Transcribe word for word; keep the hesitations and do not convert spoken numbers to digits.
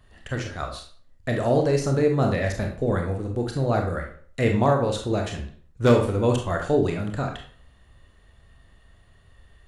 Treasure House. And all day Sunday and Monday I spent poring over the books in the library, a marvelous collection, though for the most part wholly uncut.